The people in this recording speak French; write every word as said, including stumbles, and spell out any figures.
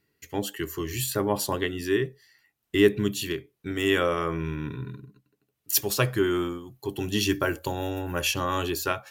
Je pense qu'il faut juste savoir s'organiser et être motivé. Mais euh, c'est pour ça que quand on me dit j'ai pas le temps, machin, j'ai ça,